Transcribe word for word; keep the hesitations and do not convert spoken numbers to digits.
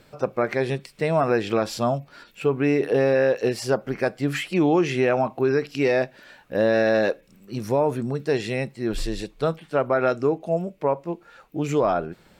Para que a gente tenha uma legislação sobre é, esses aplicativos, que hoje é uma coisa que é, é, envolve muita gente, ou seja, tanto o trabalhador como o próprio usuário.